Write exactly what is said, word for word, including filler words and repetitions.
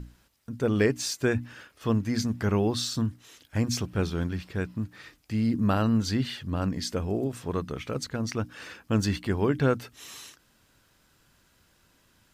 der letzte von diesen großen Einzelpersönlichkeiten, die man sich, man ist der Hof oder der Staatskanzler, man sich geholt hat,